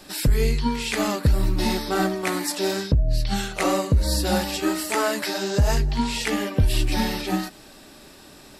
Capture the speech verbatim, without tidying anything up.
Freak show, come meet my monsters. Oh, such a fine collection of strangers.